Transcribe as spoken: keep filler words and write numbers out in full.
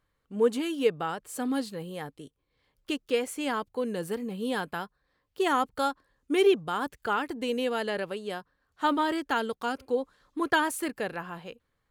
مجھے یہ بات سمجھ نہیں آتی کہ کیسے آپ کو نظر نہیں آتا کہ آپ کا میری بات کاٹ دینے والا رویہ ہمارے تعلقات کو متاثر کر رہا ہے۔